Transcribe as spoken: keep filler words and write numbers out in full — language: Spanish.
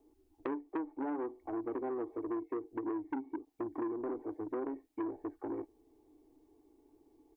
Estos lados albergan los servicios del edificio, incluyendo los ascensores y las escaleras.